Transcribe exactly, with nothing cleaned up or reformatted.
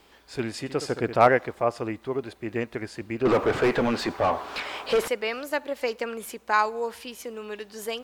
Solicito à secretária que faça a leitura do expediente recebido da Prefeita Municipal. Recebemos da Prefeita Municipal o ofício número duzentos